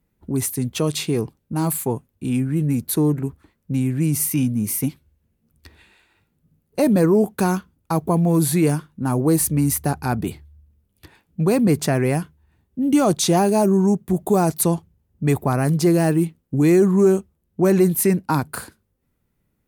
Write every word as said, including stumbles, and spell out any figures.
Winston Churchill n'afọ iri na itoolu na iri isii na ise. E mere ụka akwamozu ya na Westminster Abbey. Mgbe e mechara ya, ndị ọchịagha ruru puku atọ mekwara njegharị wee ruo Wellington Arch.